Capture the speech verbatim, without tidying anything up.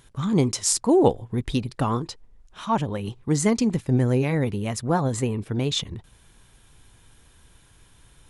"Gone into school," repeated Gaunt, haughtily, resenting the familiarity as well as the information.